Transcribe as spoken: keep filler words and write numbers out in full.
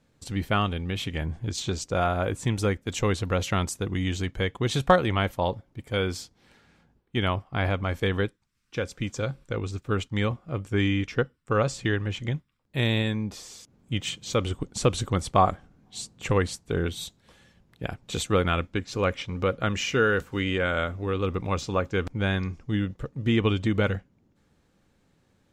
to be found in Michigan. It's just, uh, it seems like the choice of restaurants that we usually pick, which is partly my fault because, you know, I have my favorite Jets Pizza. That was the first meal of the trip for us here in Michigan. And each subsequent subsequent spot choice, there's, yeah, just really not a big selection. But I'm sure if we uh, were a little bit more selective, then we would pr- be able to do better.